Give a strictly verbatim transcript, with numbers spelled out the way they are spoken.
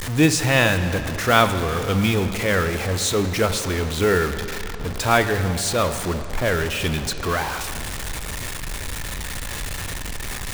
This hand that the traveler Emile Carey has so justly observed, the tiger himself would perish in its grasp.